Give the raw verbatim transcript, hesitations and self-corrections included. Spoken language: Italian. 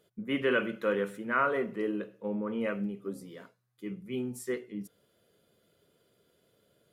Vide la vittoria finale dell'Omonia Nicosia, che vinse il